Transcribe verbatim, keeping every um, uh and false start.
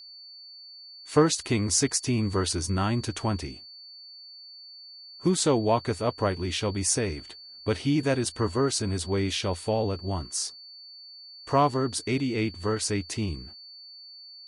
First Kings sixteen verses nine to twenty. Whoso walketh uprightly shall be saved, but he that is perverse in his ways shall fall at once. Proverbs eighty-eight verse eighteen.